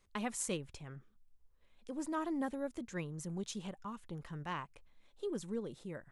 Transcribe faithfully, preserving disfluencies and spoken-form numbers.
I have saved him. It was not another of the dreams in which he had often come back. He was really here.